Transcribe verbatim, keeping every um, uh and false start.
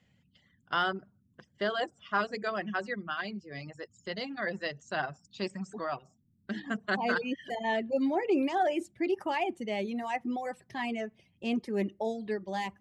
Um, Phyllis, how's it going? How's your mind doing? Is it sitting or is it uh, chasing squirrels? Hi, Lisa. Good morning. No, it's pretty quiet today. You know, I've morphed kind of into an older black